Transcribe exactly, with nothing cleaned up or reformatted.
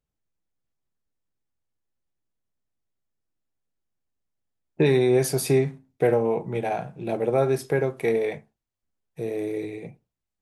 Sí, eso sí, pero mira, la verdad espero que, eh,